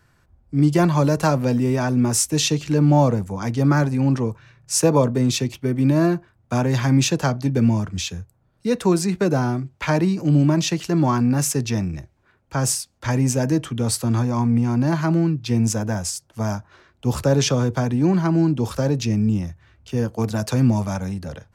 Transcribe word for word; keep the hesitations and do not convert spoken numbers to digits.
میگن حالت اولیه المسته شکل ماره و اگه مردی اون رو سه بار به این شکل ببینه برای همیشه تبدیل به مار میشه. یه توضیح بدم، پری عموماً شکل مؤنث جنه. پس پری زده تو داستان‌های عامیانه همون جن زده است و دختر شاه پریون همون دختر جنیه که قدرت‌های ماورایی داره.